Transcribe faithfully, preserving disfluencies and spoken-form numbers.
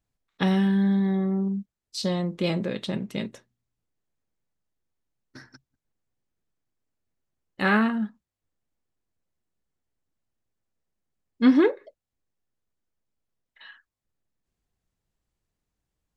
Ah, ya entiendo, ya entiendo. Ah, ujú.